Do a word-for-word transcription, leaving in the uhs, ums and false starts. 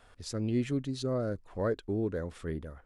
This unusual desire quite awed Elfrida.